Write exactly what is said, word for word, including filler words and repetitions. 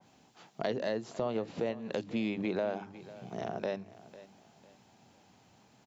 As as long your friend agree with it lah. Yeah, then